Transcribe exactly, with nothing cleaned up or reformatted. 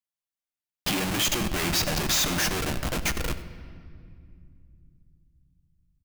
He understood race as a social and cultural